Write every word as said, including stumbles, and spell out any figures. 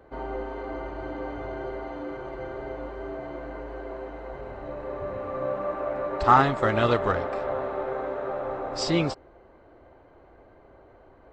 Time for another break. Seeing